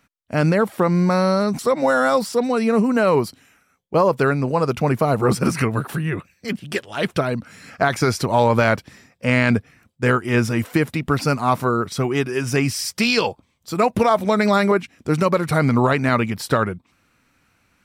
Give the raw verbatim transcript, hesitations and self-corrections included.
and they're from uh, somewhere else, somewhere, you know, who knows? Well, if they're in the one of the twenty-five, Rosetta's going to work for you. If you get lifetime access to all of that, and there is a fifty percent offer, so it is a steal. So don't put off learning language. There's no better time than right now to get started.